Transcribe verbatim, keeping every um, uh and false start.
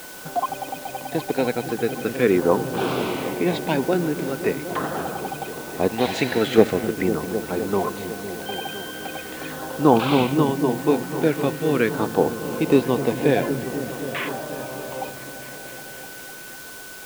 Just because I got to the, the ferry though, just by one little a day. I did not think it was Joe Peppino, I know it. No, no, no, no, per favore, capo, it is not fair.